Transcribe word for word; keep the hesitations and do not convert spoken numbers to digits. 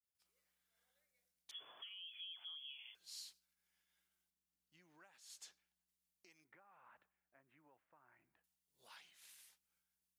You rest in God and you will find life.